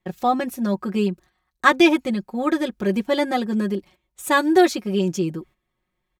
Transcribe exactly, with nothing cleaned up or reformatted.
Performance നോക്കുകയും അദ്ദേഹത്തിന് കൂടുതൽ പ്രതിഫലം നൽകുന്നതിൽ സന്തോഷിക്കുകയും ചെയ്തു.